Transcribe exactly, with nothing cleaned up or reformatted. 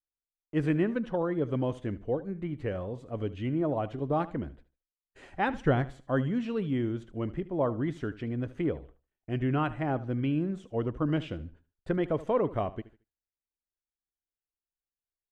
is an inventory of the most important details of a genealogical document. Abstracts are usually used when people are researching in the field and do not have the means or the permission to make a photocopy